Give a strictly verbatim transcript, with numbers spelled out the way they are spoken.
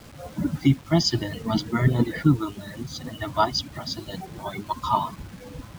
The president was Bernard Heuvelmans and the vice president Roy McCall.